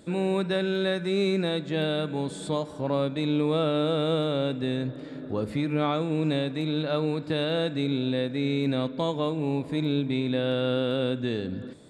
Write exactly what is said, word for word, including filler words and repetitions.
ثمود الذين جابوا الصخر بالواد وفرعون ذي الأوتاد الذين طغوا في البلاد